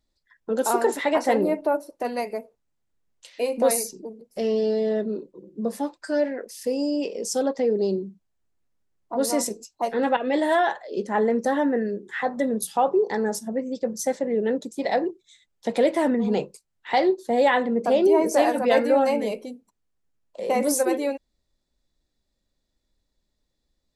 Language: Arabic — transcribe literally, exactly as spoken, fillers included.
انا كنت بفكر في اه حاجة عشان هي تانية. بتقعد في التلاجة. ايه طيب بصي، قولي. آم، بفكر في سلطة يوناني. بصي يا الله، ستي، حلو. انا بعملها، اتعلمتها من حد من صحابي. انا صاحبتي دي كانت بتسافر اليونان كتير قوي، فكلتها من مم. هناك. حلو، فهي طب دي علمتهاني زي عايزة ما زبادي بيعملوها يوناني هناك. اكيد. دي عايزة زبادي بصي، يوناني.